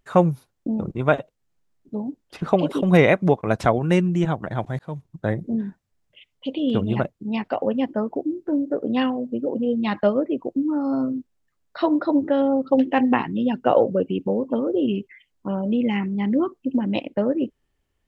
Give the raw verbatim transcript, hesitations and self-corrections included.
không, Ừ, kiểu như vậy, đúng. chứ không Thế thì không hề ép buộc là cháu nên đi học đại học hay không đấy, ừ. Thế thì kiểu như nhà vậy. nhà cậu với nhà tớ cũng tương tự nhau, ví dụ như nhà tớ thì cũng ờ, không không cơ không căn bản như nhà cậu, bởi vì bố tớ thì ờ, đi làm nhà nước, nhưng mà mẹ tớ thì